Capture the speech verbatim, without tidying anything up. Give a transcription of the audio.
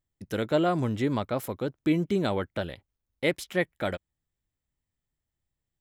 चित्रकला म्हणजे म्हाका फकत पेंटिंग आवडटालें, ऍबस्ट्रॅक्ट काडप.